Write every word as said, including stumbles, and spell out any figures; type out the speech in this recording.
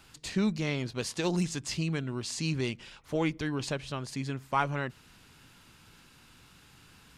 two games, but still leads the team in receiving. forty-three receptions on the season, five hundred